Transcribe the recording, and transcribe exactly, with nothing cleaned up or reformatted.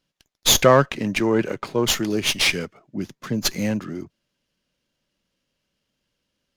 Stark enjoyed a close relationship with Prince Andrew.